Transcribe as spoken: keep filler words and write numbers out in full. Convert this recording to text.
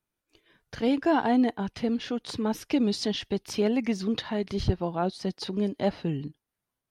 Träger einer Atemschutzmaske müssen spezielle gesundheitliche Voraussetzungen erfüllen.